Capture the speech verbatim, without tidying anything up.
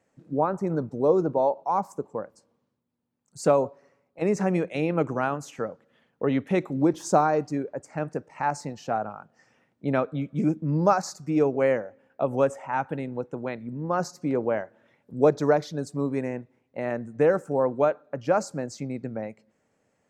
wanting to blow the ball off the court. So anytime you aim a ground stroke, or you pick which side to attempt a passing shot on, you know, you, you must be aware of what's happening with the wind. You must be aware what direction it's moving in, and therefore what adjustments you need to make